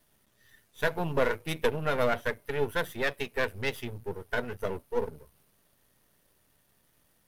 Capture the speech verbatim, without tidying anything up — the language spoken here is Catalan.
S'ha convertit en una de les actrius asiàtiques més importants del porno.